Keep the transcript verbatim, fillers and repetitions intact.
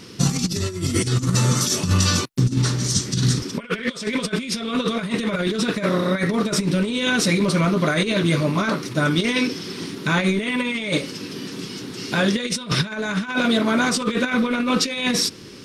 Bueno, queridos, seguimos aquí saludando a toda la gente maravillosa que reporta sintonía. Seguimos saludando por ahí al viejo Mark también, a Irene, al Jason Jala Jala, mi hermanazo, ¿qué tal? Buenas noches.